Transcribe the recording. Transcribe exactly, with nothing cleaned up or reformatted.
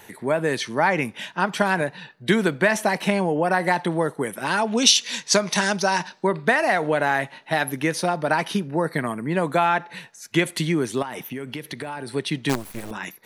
Whether it's writing, I'm trying to do the best I can with what I got to work with. I wish sometimes I were better at what I have the gifts of, but I keep working on them. You know, God's gift to you is life. Your gift to God is what you do with your life.